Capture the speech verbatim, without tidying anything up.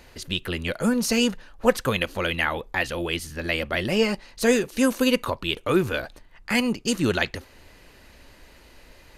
this vehicle in your own save, what's going to follow now, as always, is the layer by layer, so feel free to copy it over. And if you would like to